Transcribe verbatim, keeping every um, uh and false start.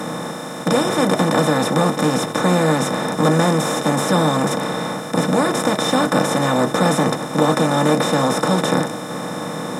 David and others wrote these prayers, laments, and songs with words that shock us in our present walking on eggshells culture.